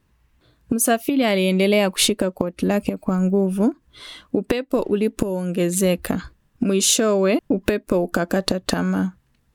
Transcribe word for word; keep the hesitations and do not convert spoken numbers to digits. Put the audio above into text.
Msafiri aliendelea kushika koti lake kwa nguvu. Upepo ulipoongezeka, mwishowe upepo ukakata tamaa.